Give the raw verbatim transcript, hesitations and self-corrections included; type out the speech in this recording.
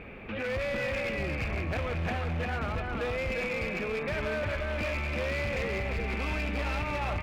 And we're passed down the stage, and we never forget who we are.